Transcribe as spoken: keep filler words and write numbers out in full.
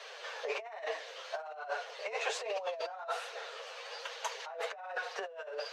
Again, uh, interestingly enough, I've got uh,